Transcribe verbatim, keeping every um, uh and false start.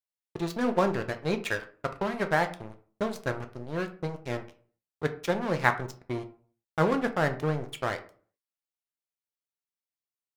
It is no wonder that nature, applying a vacuum, fills them with the nearest thing handy, which generally happens to be, I wonder if I am doing this right.